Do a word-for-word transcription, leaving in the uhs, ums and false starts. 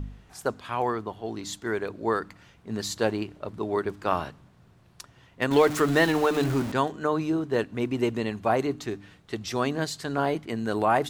It's the power of the Holy Spirit at work in the study of the Word of God. And Lord, for men and women who don't know you, that maybe they've been invited to, to join us tonight in the live